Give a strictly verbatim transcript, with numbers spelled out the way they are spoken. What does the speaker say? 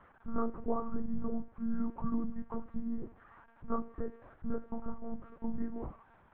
vingt-trois résidence rue Claude Dupintier, vingt-sept, neuf cent quarante, Aubevoye.